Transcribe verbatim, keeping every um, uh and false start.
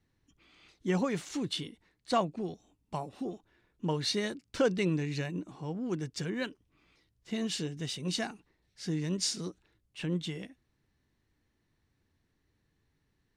也会负起照顾、保护某些特定的人和物的责任。天使的形象是仁慈、纯洁。